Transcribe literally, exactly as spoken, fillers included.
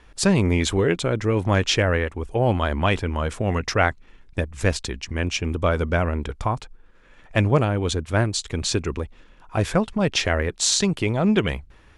Saying these words, I drove my chariot with all my might in my former track, that vestige mentioned by the Baron de Tott, and when I was advanced considerably, I felt my chariot sinking under me.